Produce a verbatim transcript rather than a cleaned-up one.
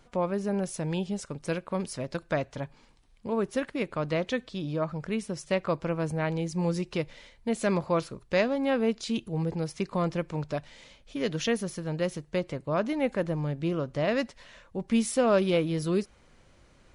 povezana sa Minhenskom crkvom Svetog Petra. U ovoj crkvi je kao dečak i Johan Kristof stekao prva znanja iz muzike, ne samo horskog pevanja, već i umetnosti kontrapunkta. hiljadu šessto sedamdeset pete. godine, kada mu je bilo devet, upisao je jezuit